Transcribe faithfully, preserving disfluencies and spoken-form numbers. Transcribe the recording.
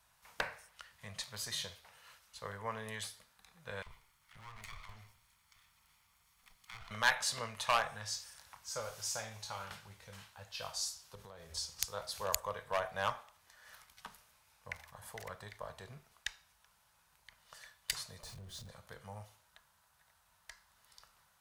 into position. So we want to use the maximum tightness, so at the same time we can adjust the blades. So that's where I've got it right now. Oh, I thought I did, but I didn't. Just need to loosen it a bit more.